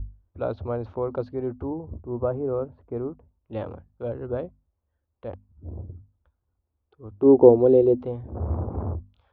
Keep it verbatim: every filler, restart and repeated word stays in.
Plus minus four का square root two, to बाहर और square root eleven divided by ten. तो two common ले लेते हैं,